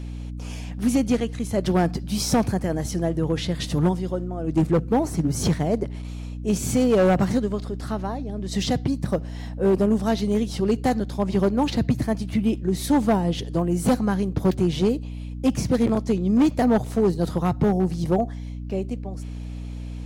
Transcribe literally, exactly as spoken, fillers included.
Vous êtes directrice adjointe du Centre international de recherche sur l'environnement et le développement, c'est le CIRED. Et c'est euh, à partir de votre travail, hein, de ce chapitre euh, dans l'ouvrage générique sur l'état de notre environnement, chapitre intitulé « Le sauvage dans les aires marines protégées, expérimenter une métamorphose de notre rapport au vivant » qu'a été pensé.